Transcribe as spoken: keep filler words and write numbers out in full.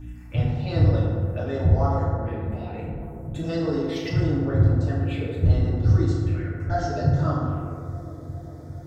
and handling of a water-ridden body to handle the extreme breaking temperatures and increased pressure that come